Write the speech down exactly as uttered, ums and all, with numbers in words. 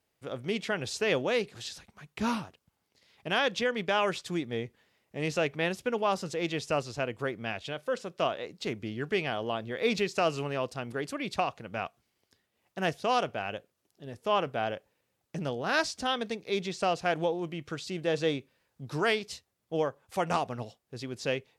of me trying to stay awake. It was just like, my God. And I had Jeremy Bowers tweet me, and he's like, man, it's been a while since A J Styles has had a great match. And at first I thought, hey, J B, you're being out of line here. A J Styles is one of the all-time greats. What are you talking about? And I thought about it, and I thought about it. And the last time I think A J Styles had what would be perceived as a great or phenomenal, as he would say,